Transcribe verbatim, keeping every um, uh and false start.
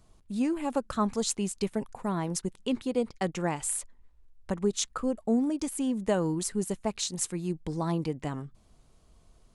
You have accomplished these different crimes with impudent address, but which could only deceive those whose affections for you blinded them.